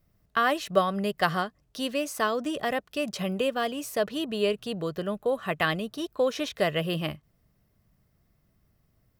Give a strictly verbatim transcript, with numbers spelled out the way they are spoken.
आइशबॉम ने कहा कि वे सऊदी अरब के झंडे वाली सभी बीयर की बोतलों को हटाने की कोशिश कर रहे हैं।